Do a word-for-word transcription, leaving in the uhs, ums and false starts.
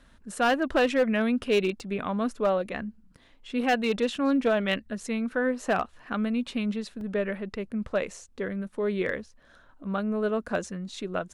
Besides the pleasure of knowing Katie to be almost well again, she had the additional enjoyment of seeing for herself how many changes for the better had taken place during the four years among the little cousins she loved